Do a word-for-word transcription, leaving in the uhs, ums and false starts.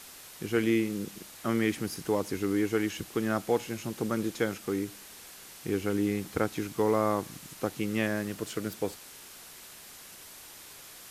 jeżeli, a my mieliśmy sytuację, żeby jeżeli szybko nie napoczniesz, no to będzie ciężko i jeżeli tracisz gola w taki nie, niepotrzebny sposób.